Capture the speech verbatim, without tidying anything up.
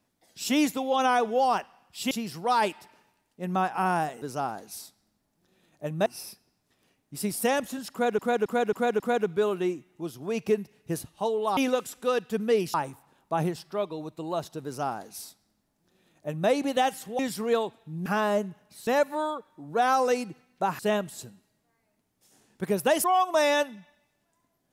She's the one I want. She's right in my eyes. His eyes. And you see, Samson's credit, credit, credit, credit, credibility was weakened his whole life. He looks good to me by his struggle with the lust of his eyes. And maybe that's why Israel nine never rallied by Samson. Because they strong man,